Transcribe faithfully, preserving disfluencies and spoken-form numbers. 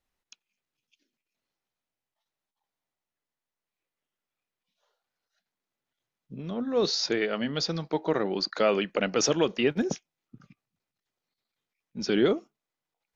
No lo sé, a mí me suena un poco rebuscado. ¿Y para empezar lo tienes? ¿En serio?